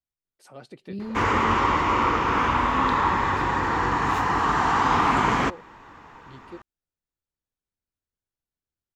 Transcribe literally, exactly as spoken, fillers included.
探してきてって言われて、理系